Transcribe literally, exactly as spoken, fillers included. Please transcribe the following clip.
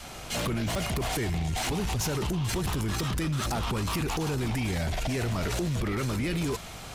Con el Pack Top diez podés pasar un puesto del Top diez a cualquier hora del día y armar un programa diario